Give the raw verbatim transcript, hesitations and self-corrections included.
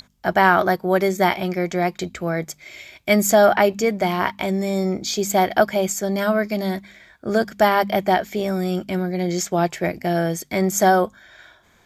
about, like, what is that anger directed towards? And so I did that, and then she said, okay, so now we're going to look back at that feeling, and we're going to just watch where it goes. And so